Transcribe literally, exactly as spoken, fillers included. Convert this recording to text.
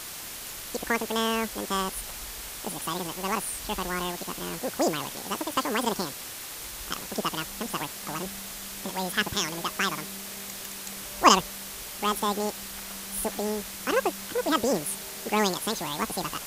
Keep the quantum for now, then test. This is exciting, isn't it? We've got a lot of purified water, we'll keep that for now. Ooh, Queen Marley. Is that something special? Why is it in a can? I don't know, we'll keep that for now. How much is that worth? eleven. And it weighs half a pound, and we've got five of them. Whatever. Brad stag meat. Silk bean. I don't know if we, I don't know if we have beans growing at Sanctuary. We'll have to see about that.